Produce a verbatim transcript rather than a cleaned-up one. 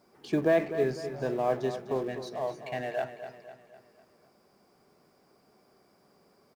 Quebec is the largest province of Canada.